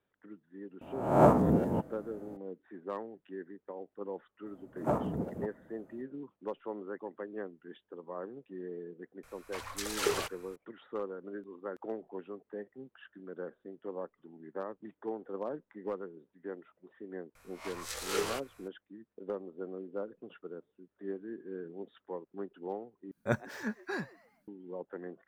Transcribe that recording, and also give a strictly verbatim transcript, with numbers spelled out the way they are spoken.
produzir os seus passos para uma decisão que é vital para o futuro do país. Nesse sentido, nós fomos acompanhando este trabalho, que é da Comissão Técnica, pela professora Maria do Rosário, com um conjunto de técnicos que merecem toda a credibilidade e com um trabalho que agora tivemos conhecimento em termos preliminares, mas que vamos analisar e que nos parece ter uh, um suporte muito bom e altamente